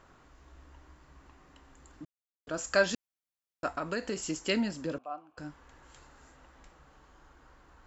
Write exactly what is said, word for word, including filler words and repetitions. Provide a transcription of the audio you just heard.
расскажи об этой системе сбербанка.